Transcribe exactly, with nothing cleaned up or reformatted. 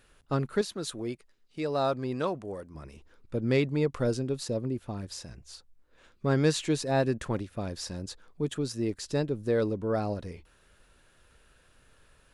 On Christmas week, he allowed me no board money, but made me a present of seventy-five cents. My mistress added twenty-five cents, which was the extent of their liberality.